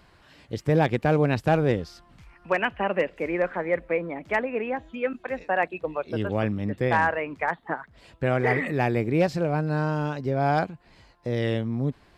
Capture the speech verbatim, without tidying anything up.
Estela, ¿qué tal? Buenas tardes. Buenas tardes, querido Javier Peña. Qué alegría siempre estar aquí con vosotros. Igualmente. Estar en casa. Pero la, la alegría se la van a llevar eh, muy,